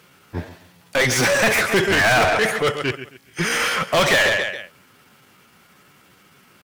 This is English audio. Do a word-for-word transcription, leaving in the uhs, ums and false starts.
Exactly. Yeah. Exactly. Okay.